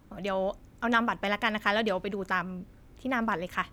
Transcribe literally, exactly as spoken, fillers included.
เดี๋ยวเอานามบัตรไปแล้วกันนะคะแล้วเดี๋ยวไปดูตามที่นามบัตรเลยค่ะ